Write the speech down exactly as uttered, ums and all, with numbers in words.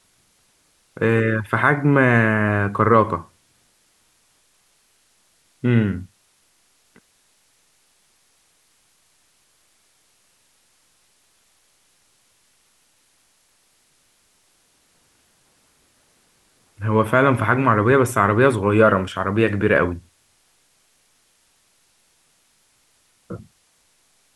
آه، في حجم آه، كراكة. امم هو فعلا في حجم عربية، بس عربية صغيرة مش عربية كبيرة قوي.